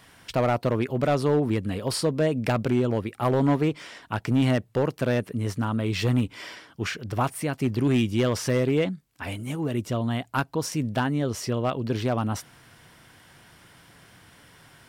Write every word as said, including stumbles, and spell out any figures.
Restaurátorovi obrazov v jednej osobe, Gabrielovi Alonovi a knihe Portrét neznámej ženy. Už dvadsiaty druhý diel série a je neuveriteľné, ako si Daniel Silva udržiava na